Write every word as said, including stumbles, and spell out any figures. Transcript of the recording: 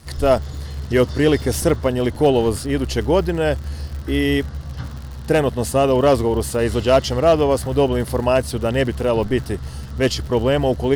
je otprilike srpanj ili kolovoz iduće godine i trenutno sada u razgovoru sa izvođačem radova smo dobili informaciju da ne bi trebalo biti većih problema ukoliko